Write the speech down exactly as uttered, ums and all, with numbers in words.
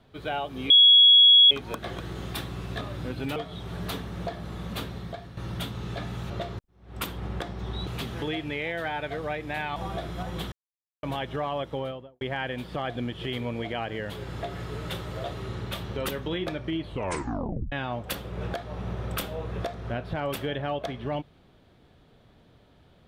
was out and you needs it. There's another. He's bleeding the air out of it right now. Some hydraulic oil that we had inside the machine when we got here. So they're bleeding the beast now. That's how a good healthy drum